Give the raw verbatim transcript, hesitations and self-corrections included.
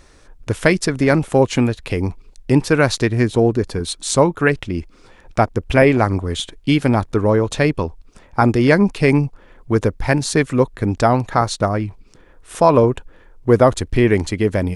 The fate of the unfortunate king interested his auditors so greatly that the play languished even at the royal table, and the young king, with a pensive look and downcast eye, followed, without appearing to give any